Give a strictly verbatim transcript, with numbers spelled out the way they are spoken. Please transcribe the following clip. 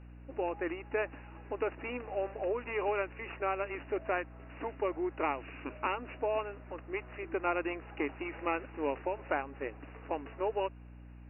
Snowboard-Elite und das Team um Oldie Roland Fischnaller ist zurzeit super gut drauf. Anspornen und mitzittern allerdings geht diesmal nur vom Fernsehen. Vom Snowboard